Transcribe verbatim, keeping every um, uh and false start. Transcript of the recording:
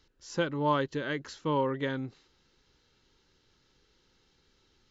Set Y to x four again.